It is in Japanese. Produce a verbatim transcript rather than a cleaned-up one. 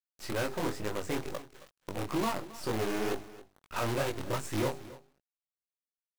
違うかもしれませんけど、僕はそう考えてますよ。